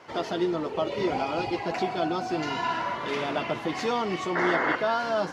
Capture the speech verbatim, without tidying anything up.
Está saliendo en los partidos, la verdad que estas chicas lo hacen eh, a la perfección, son muy aplicadas.